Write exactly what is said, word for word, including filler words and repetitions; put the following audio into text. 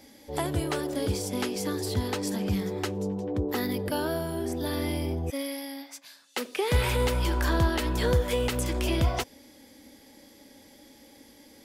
Every word that you say sounds just like him, and it goes like this. We'll get in your car and you'll lead to kiss.